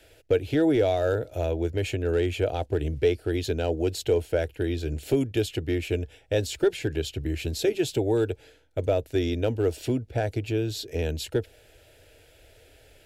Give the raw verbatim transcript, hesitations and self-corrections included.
But here we are uh, with Mission Eurasia operating bakeries and now wood stove factories and food distribution and scripture distribution. Say just a word about the number of food packages and scripture.